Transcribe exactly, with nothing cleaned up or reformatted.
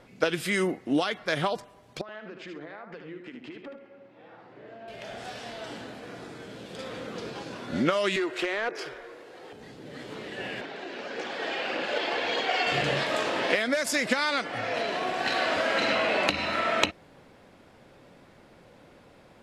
that if you like the health plan that you have, that you can keep it? No, you can't. In this economy,